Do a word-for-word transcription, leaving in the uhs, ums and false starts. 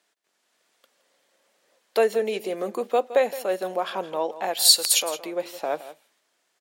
Doeddwn i ddim yn gwybod beth oedd yn wahanol ers y tro diwethaf.